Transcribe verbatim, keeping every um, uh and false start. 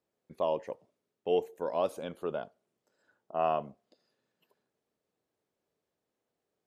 in foul trouble, both for us and for them. Um,